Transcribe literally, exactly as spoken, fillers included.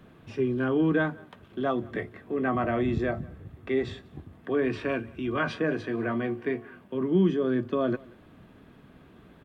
Se inaugura la U T E C, una maravilla que es, puede ser y va a ser seguramente orgullo de todas las